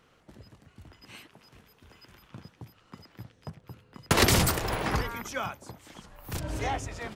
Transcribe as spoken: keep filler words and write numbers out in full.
Taking shots. Gas is in.